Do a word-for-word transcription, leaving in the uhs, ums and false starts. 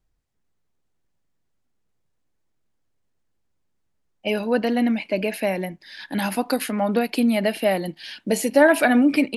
ايوه، هو ده اللي انا محتاجاه فعلا. انا هفكر في موضوع كينيا ده فعلا. بس تعرف انا ممكن